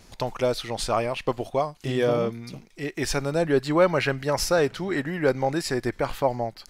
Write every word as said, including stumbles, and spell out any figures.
en classe ou j'en sais rien, je sais pas pourquoi. Et, euh, et, et sa nana lui a dit ouais moi j'aime bien ça et tout, et lui il lui a demandé si elle était performante.